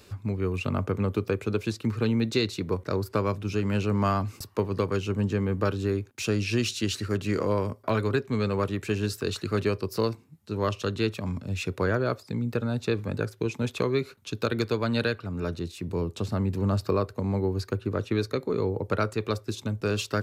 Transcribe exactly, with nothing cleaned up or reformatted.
Mówią, że na pewno tutaj przede wszystkim chronimy dzieci, bo ta ustawa w dużej mierze ma spowodować, że będziemy bardziej przejrzyści, jeśli chodzi o algorytmy, będą bardziej przejrzyste, jeśli chodzi o to, co zwłaszcza dzieciom się pojawia w tym internecie, w mediach społecznościowych, czy targetowanie reklam dla dzieci, bo czasami dwunastolatkom mogą wyskakiwać i wyskakują. Operacje plastyczne też tak